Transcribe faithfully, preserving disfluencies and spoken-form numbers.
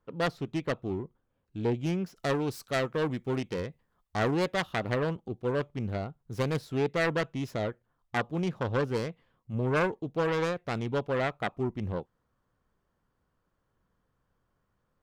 বা চুটি কাপোৰ, লেগিংছ আৰু স্কাৰ্টৰ বিপৰীতে আৰু এটা সাধাৰণ ওপৰত পিন্ধা যেনে চুৱেটাৰ বা টি-চাৰ্ট আপুনি সহজে মূৰৰ ওপৰেৰে টানিব পৰা কাপোৰ পিন্ধক।